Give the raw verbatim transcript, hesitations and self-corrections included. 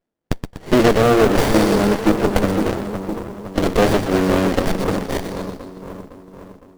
He had already seen young people come, and he doesn't remain.